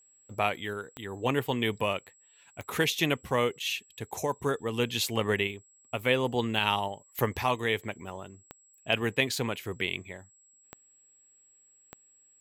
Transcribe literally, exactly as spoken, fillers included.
about your, your wonderful new book, A Christian Approach to Corporate Religious Liberty, available now from Palgrave Macmillan. Edward, thanks so much for being here.